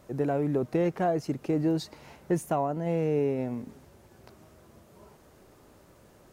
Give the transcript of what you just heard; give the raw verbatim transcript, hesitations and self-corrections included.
de la biblioteca, decir que ellos estaban... Eh,